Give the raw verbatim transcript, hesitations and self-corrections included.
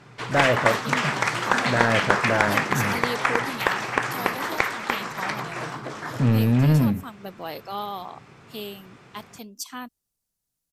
ได้ครับได้ครับได้รีพูดอย่างเงี้ยเขาก็ชอบฟังเพลงเขาเหมือนกันเพลงที่ชอบฟังบ่อยๆก็เพลง attention